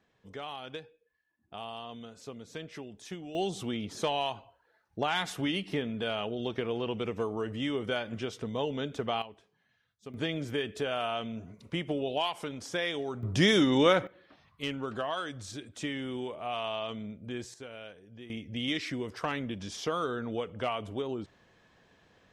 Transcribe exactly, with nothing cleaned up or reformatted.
God, um, some essential tools we saw last week, and uh, we'll look at a little bit of a review of that in just a moment about some things that um, people will often say or do in regards to um, this uh, the the issue of trying to discern what God's will is.